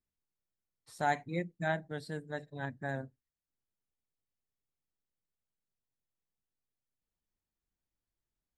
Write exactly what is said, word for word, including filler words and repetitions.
साकेतकार प्रसिद्ध रचनाकार।